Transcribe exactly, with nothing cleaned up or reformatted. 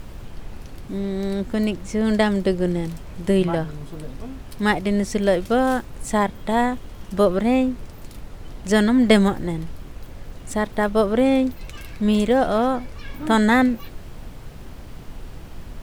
Hmm, kunik sundam tugunan duilo. Mak din suloi bo sarta bobre jonom demoknen. Sarta bobre miro o tonan